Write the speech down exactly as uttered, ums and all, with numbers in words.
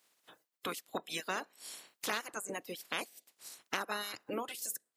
durchprobiere. Klar hat er sie natürlich recht, aber nur durch das